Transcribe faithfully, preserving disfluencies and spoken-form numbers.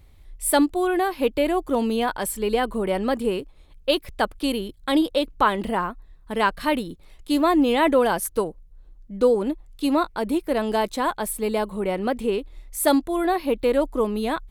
संपूर्ण हेटेरोक्रोमिया असलेल्या घोड्यांमध्ये एक तपकिरी आणि एक पांढरा, राखाडी किंवा निळा डोळा असतो, दोन किंवा अधिक रंगाच्या असलेल्या घोड्यांमध्ये संपूर्ण हेटेरोक्रोमिया